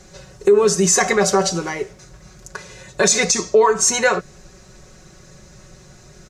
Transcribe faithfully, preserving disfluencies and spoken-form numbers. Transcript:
It was the second best match of the night. Let's get to Orton Cena.